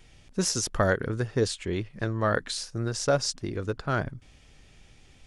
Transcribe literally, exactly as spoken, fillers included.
This is part of the history and marks the necessity of the time.